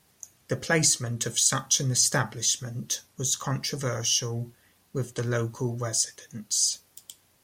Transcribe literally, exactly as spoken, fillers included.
The placement of such an establishment was controversial with the local residents.